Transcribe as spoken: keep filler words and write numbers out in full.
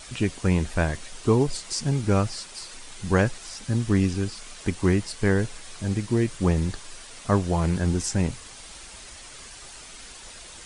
Logically, in fact, ghosts and gusts, breaths and breezes, the Great Spirit and the Great Wind are one and the same.